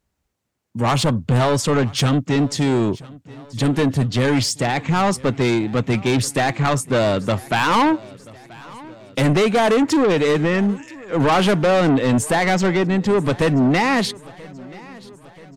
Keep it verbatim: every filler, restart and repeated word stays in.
Raja Bell sort of jumped into jumped into Jerry Stackhouse, but they but they gave Stackhouse the the foul, and they got into it, and then Raja Bell and, and Stackhouse were getting into it, but then Nash